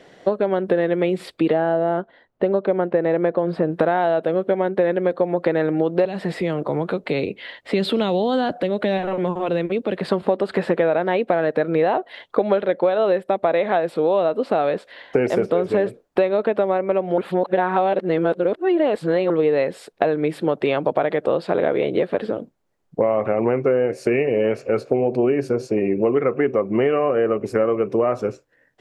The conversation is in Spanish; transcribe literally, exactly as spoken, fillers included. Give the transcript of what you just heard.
Tengo que mantenerme inspirada, tengo que mantenerme concentrada, tengo que mantenerme como que en el mood de la sesión, como que, ok, si es una boda, tengo que dar lo mejor de mí porque son fotos que se quedarán ahí para la eternidad, como el recuerdo de esta pareja de su boda, tú sabes. Sí, sí, sí, Entonces, sí. tengo que tomármelo muy, muy grabar, ni me olvides, ni olvides al mismo tiempo para que todo salga bien, Jefferson. Wow, realmente sí, es, es como tú dices, y vuelvo y repito, admiro eh, lo que sea lo que tú haces.